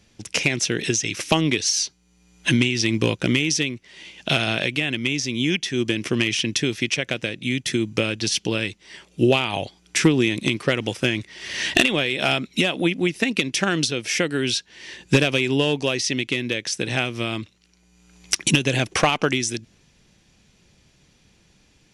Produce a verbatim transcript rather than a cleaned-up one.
Cancer is a Fungus. Amazing book. Amazing, uh, again, amazing YouTube information, too. If you check out that YouTube uh, display, wow, truly an incredible thing. Anyway, um, yeah, we, we think in terms of sugars that have a low glycemic index, that have, um, you know, that have properties that